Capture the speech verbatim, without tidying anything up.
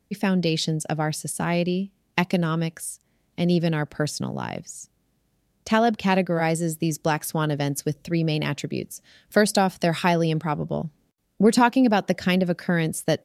foundations of our society, economics, and even our personal lives. Taleb categorizes these black swan events with three main attributes. First off, they're highly improbable. We're talking about the kind of occurrence that